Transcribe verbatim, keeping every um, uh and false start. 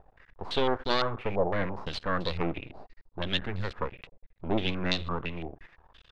The soul flying from the limbs has gone to Hades, lamenting her fate, leaving manhood and youth.